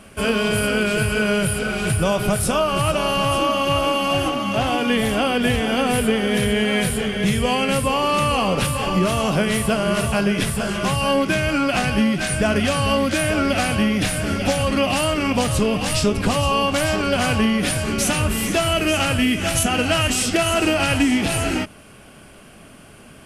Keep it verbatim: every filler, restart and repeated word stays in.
لا فتارا علی علی علی دیوانه بار یا حیدر علی عادل علی دریا دل علی قرآن با تو شد کامل علی صفدر علی سرلشگر علی